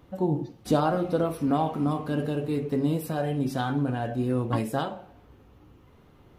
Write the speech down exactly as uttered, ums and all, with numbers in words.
को चारों तरफ नॉक नॉक कर करके इतने सारे निशान बना दिए हो भाई साहब।